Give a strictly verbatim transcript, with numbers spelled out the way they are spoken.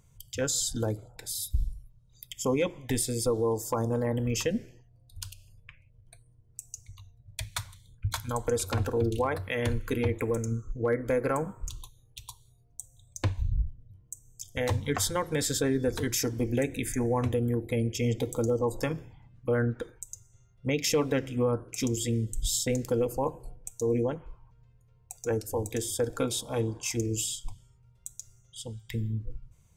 just like this. So yep, this is our final animation. Now press Ctrl Y and create one white background, and it's not necessary that it should be black. If you want, then you can change the color of them, but make sure that you are choosing same color for everyone. Like for this circles, I'll choose something